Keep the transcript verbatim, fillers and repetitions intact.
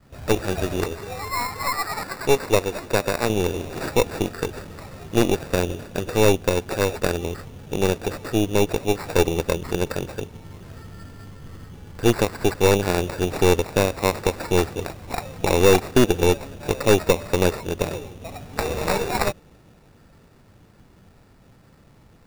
eight hundred years. Wolf lovers gather annually to spot secrets, meet with friends, and parade their cursed animals in one of the two major horse trading events in the country. Police officers were on hand to ensure the fair passed off smoothly, while roads through the woods were closed off for most of the day.